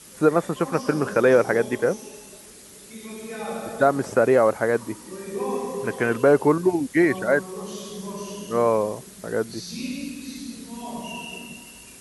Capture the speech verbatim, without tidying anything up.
زي مثلا شفنا في فيلم الخلية والحاجات دي، فاهم؟ الدعم السريع والحاجات دي. لكن الباقي كله جيش عادي. اه الحاجات دي.